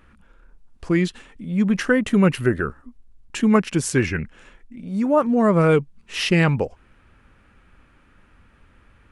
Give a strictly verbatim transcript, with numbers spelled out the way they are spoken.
Please, you betray too much vigor, too much decision. You want more of a shamble.